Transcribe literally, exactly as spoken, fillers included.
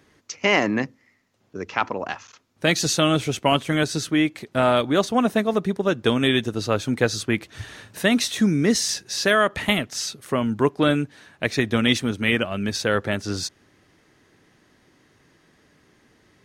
ten with a capital F. Thanks to Sonos for sponsoring us this week. Uh, we also want to thank all the people that donated to the Slash Filmcast this week. Thanks to Miss Sarah Pants from Brooklyn. Actually, a donation was made on Miss Sarah Pants'